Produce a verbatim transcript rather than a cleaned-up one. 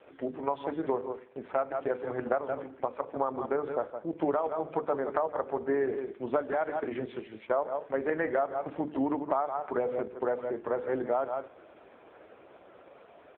para o nosso servidor. A gente sabe que essa é uma realidade, nós temos que passar por uma mudança cultural, comportamental para poder nos aliar à inteligência artificial, mas é inegável que o futuro passa por essa, por essa, por essa realidade.